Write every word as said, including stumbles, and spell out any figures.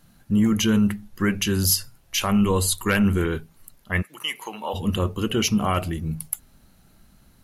Nugent Brydges Chandos Grenville, ein Unikum auch unter britischen Adligen.